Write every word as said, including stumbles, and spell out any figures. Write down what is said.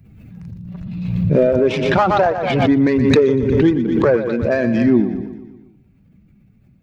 Uh, the contact should be maintained between the President and you.